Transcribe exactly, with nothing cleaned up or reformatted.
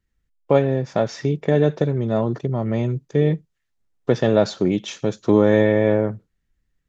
Pues así que haya terminado últimamente, pues en la Switch estuve